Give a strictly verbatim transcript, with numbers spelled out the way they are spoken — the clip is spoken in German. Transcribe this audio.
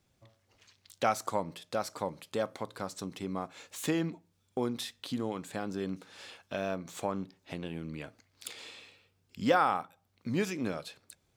Das kommt, das kommt. Der Podcast zum Thema Film und Kino und Fernsehen äh, von Henry und mir. Ja, Music Nerd.